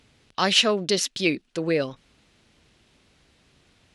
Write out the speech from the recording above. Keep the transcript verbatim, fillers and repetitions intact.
I shall dispute the will.